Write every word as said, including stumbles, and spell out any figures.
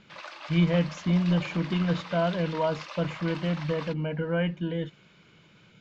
He had seen the shooting star and was persuaded that a meteorite lay